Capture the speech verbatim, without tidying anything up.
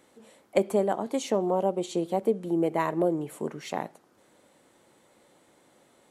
اطلاعات شما را به شرکت بیمه درمان می فروشد.